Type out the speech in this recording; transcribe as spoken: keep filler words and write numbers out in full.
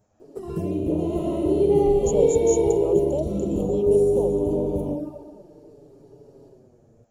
Часть четвертая. Трение мирков.